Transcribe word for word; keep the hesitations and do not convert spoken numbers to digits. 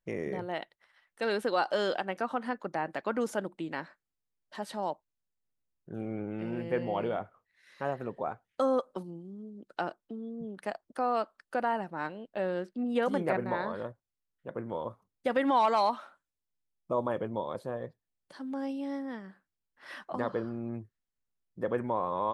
เออนั่นแหละก็เลยรู้สึกว่าเอออันนั้นก็ค่อนข้างกดดันแต่ก็ดูสนุกดีนะถ้าชอบอืมเเป็นหมอดีกออว่าน่าจะสนุกกว่าเอออืมเอออืมก็ก็ก็ได้แหละมั้งเออมีเยอะที่จริงอยากเป็นหเหมือนกันนะมอนะอยากเป็นหมออยากเป็นหมอเหรอต่อใหม่เป็นหมอใช่ทำไมอ่ะอ๋ออยากเป็นอยากเป็นหมอ